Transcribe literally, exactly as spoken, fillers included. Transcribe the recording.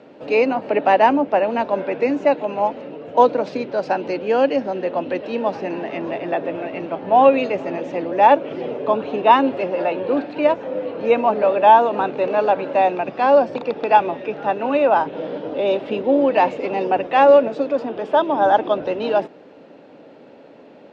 Que nos preparamos para una competencia como otros hitos anteriores, donde competimos en, en, en, la, en los móviles, en el celular, con gigantes de la industria, y hemos logrado mantener la mitad del mercado, así que esperamos que esta nueva eh, figuras en el mercado, nosotros empezamos a dar contenido.